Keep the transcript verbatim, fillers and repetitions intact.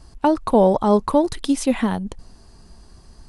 I'll call, I'll call to kiss your hand.